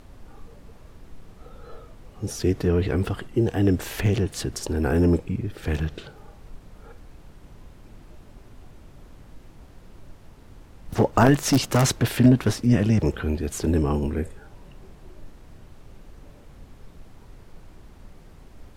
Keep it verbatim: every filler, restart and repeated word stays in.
Und seht ihr euch einfach in einem Feld sitzen, in einem Feld, wo all sich das befindet, was ihr erleben könnt jetzt in dem Augenblick.